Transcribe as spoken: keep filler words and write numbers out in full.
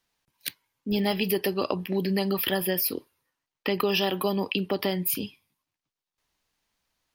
Nienawidzę tego obłudnego frazesu, tego żargonu impotencji.